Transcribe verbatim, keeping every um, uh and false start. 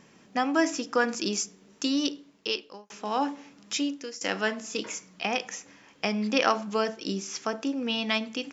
number sequence is T eight O four three two seven six X and date of birth is fourteen May nineteen